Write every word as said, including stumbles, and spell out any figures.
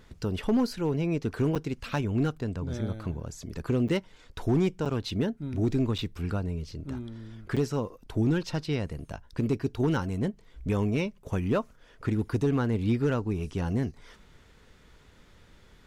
어떤 혐오스러운 행위들 그런 것들이 다 용납된다고 네. 생각한 것 같습니다. 그런데 돈이 떨어지면 음. 모든 것이 불가능해진다. 음. 그래서 돈을 차지해야 된다. 근데 그 돈 안에는 명예, 권력 그리고 그들만의 리그라고 얘기하는